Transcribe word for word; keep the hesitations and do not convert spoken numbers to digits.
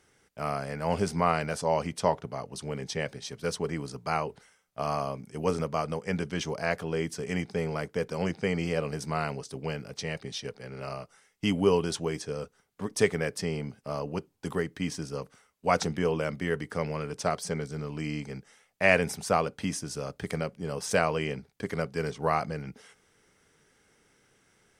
Uh, and on his mind, that's all he talked about was winning championships. That's what he was about. Um, it wasn't about no individual accolades or anything like that. The only thing he had on his mind was to win a championship. And uh, he willed his way to taking that team uh, with the great pieces of watching Bill Laimbeer become one of the top centers in the league and adding some solid pieces, uh, picking up, you know, Sally and picking up Dennis Rodman and